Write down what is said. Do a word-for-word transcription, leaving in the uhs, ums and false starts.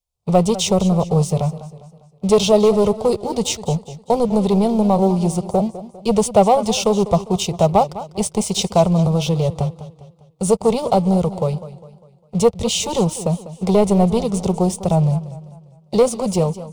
в воде Черного озера. Держа левой рукой удочку, он одновременно молол языком и доставал дешевый пахучий табак из тысячекарманного жилета. Закурил одной рукой. Дед прищурился, глядя на берег с другой стороны. Лес гудел,